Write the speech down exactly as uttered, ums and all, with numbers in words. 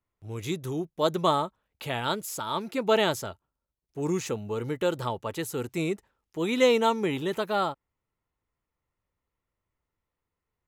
म्हजी धूव पद्मा खेळांत सामकें बरें आसा. पोरूं शंबर मीटर धांवपाचे सर्तींत पयलें इनाम मेळिल्लें ताका.